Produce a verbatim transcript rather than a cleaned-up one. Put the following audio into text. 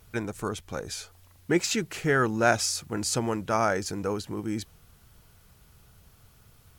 in the first place. Makes you care less when someone dies in those movies.